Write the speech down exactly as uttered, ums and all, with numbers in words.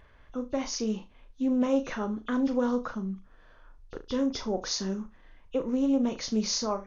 Oh, Bessie, you may come and welcome, but don't talk so. It really makes me sorry.